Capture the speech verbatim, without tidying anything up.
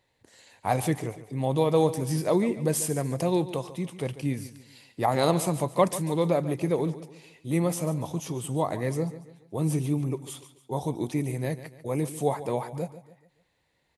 على فكرة الموضوع دوت لذيذ قوي، بس لما تاخده بتخطيط وتركيز. يعني انا مثلا فكرت في الموضوع ده قبل كده، قلت ليه مثلا ما اخدش اسبوع اجازة وانزل يوم الاقصر واخد اوتيل هناك والف واحدة واحدة،